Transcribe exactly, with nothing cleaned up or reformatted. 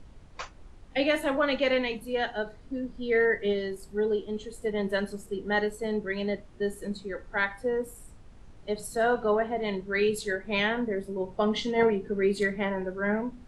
I guess I want to get an idea of who here is really interested in dental sleep medicine, bringing it, this into your practice. If so, go ahead and raise your hand. There's a little function there where you can raise your hand in the room.